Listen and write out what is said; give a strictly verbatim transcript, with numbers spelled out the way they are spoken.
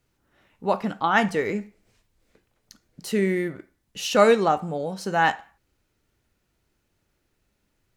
What can I do to show love more so that